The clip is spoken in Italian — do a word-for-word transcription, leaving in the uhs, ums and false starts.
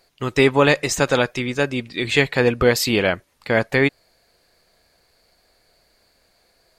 Notevole è stata l'attività di ricerca del Brasile, caratterizzata